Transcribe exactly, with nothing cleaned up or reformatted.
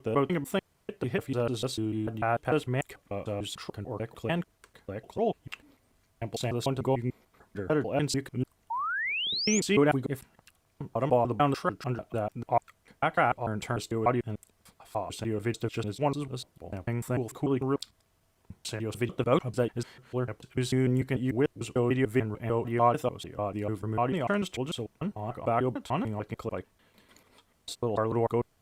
the voting thing the hit is to add pass make uh can or click and click roll sample sample this one to go better and you can see what if bottom of the bound the under that back on turns to audio and fast video video just as one as thing thing will coolly send you video the vote that is soon you can use with video video and audio the audio over audio turns to just on back over on like click like little our little go